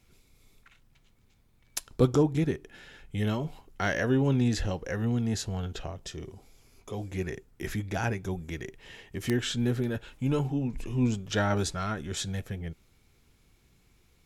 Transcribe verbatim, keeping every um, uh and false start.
But go get it. You know, I, everyone needs help. Everyone needs someone to talk to. Go get it. If you got it, go get it. If you're significant, you know who whose job is not your significant.